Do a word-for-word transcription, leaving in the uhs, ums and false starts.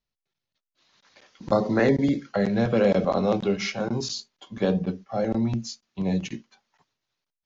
But maybe I never have another chance to get the pyramids in Egypt.